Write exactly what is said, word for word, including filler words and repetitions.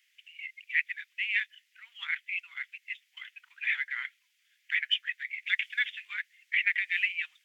الجهات الامنيه اللي هم عارفينه وعارفين اسمه وعارفين كل حاجه عنه، فاحنا مش محتاجين. لكن في نفس الوقت احنا كجاليه